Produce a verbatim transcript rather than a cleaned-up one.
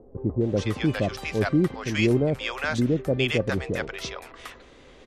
Posición de Justicia, Justicia Ortiz envió unas directamente, directamente a prisión. A prisión.